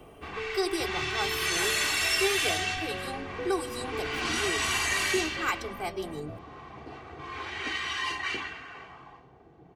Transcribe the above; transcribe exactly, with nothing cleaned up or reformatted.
各店广告词、真人配音、录音等服务，电话正在为您